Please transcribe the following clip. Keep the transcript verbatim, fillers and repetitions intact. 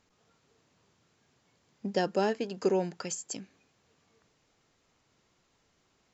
добавить громкости